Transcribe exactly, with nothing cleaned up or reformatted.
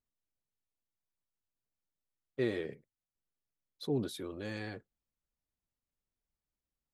ええ、そうですよね。